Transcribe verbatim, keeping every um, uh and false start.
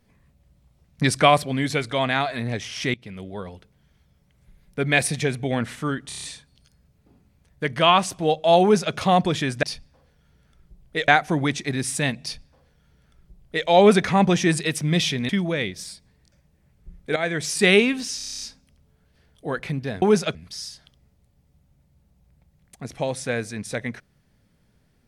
This gospel news has gone out and it has shaken the world. The message has borne fruit. The gospel always accomplishes that, that for which it is sent. It always accomplishes its mission in two ways. It either saves or it condemns. Always, as Paul says in Second Corinthians,